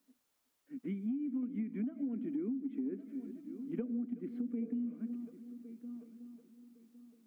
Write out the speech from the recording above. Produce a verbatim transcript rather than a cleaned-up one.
The evil you do not want to do, which is, you don't want to disobey God.